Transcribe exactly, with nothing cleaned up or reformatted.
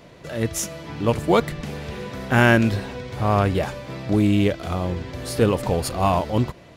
It's a lot of work, and uh, yeah, we uh, still, of course, are on